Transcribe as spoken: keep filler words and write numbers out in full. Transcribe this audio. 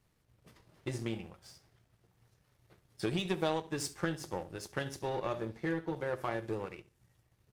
is meaningless. So he developed this principle, this principle of empirical verifiability.